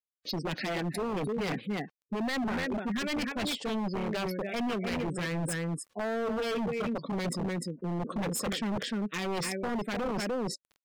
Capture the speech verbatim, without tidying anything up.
She's like, I am doing it here. here. Remember, Remember, if you have any questions in regards to any of the designs, always drop a comment in the comment section. I respond. If I don't, if I don't